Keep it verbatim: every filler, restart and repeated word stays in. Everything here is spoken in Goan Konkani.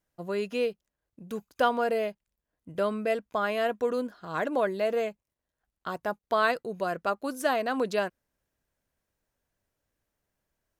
आवय गे, दुखता मरे. डम्बेल पांयार पडून हाड मोडलें रे. आतां पांय उबारपाकूच जायना म्हज्यान.